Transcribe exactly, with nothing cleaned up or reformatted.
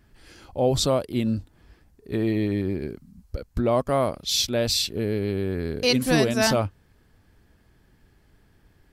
og så en øh, blogger slash øh, influencer.